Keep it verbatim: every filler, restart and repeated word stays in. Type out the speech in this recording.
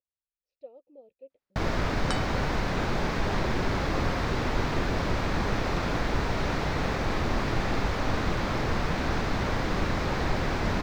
stock market